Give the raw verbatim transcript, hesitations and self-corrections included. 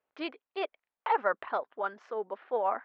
Did it ever pelt one so before?